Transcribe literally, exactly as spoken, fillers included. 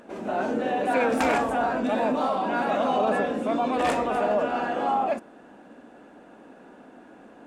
Sí, sí, vamos, vamos, vamos, vamos, vamos.